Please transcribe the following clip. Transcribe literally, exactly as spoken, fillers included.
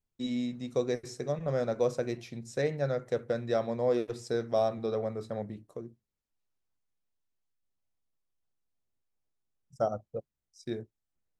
Ti dico che secondo me è una cosa che ci insegnano e che apprendiamo noi osservando da quando siamo piccoli. Esatto, sì.